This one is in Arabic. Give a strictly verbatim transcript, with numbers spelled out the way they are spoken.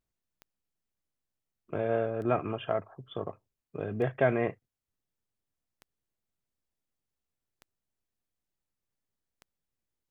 آه لا مش عارفه بصراحة. آه، بيحكي عن ايه؟